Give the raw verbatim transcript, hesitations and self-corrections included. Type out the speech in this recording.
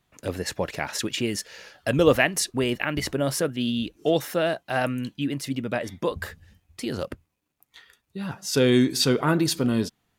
of this podcast, which is a Mill event with Andy Spinoza, the author. Um, you interviewed him about his book. Tee us up. Yeah, so so Andy Spinoza